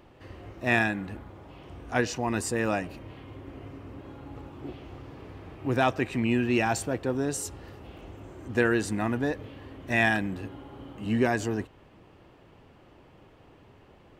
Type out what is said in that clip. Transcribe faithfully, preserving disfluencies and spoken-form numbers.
And I just want to say, like, without the community aspect of this, there is none of it. And you guys are the